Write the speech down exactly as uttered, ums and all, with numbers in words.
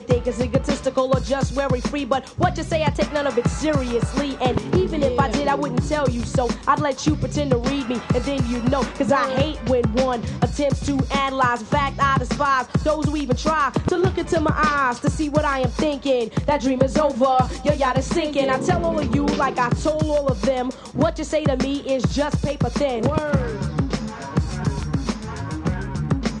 think it's egotistical or just very free, but what you say, I take none of it seriously. And even if I did, I wouldn't tell you so. I'd let you pretend to read me, and then you'd know. Cause I hate when one attempts to analyze. In fact, I despise those who even try to look into my eyes to see what I am thinking. That dream is over, your yacht is sinking. I tell all of you, like I told all of them, what you say to me is just paper thin. Word.